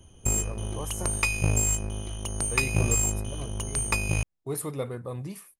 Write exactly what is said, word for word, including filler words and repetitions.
بيبقى متوسخ زي كل الحصان واسود لما يبقى نضيف